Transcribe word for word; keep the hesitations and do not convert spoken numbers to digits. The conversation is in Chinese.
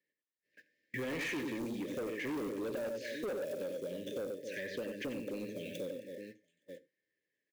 元世祖以后，只有得到册宝的皇后才算正宫皇后。